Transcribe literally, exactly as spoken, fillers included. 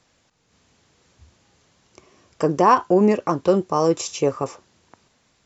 когда умер антон павлович чехов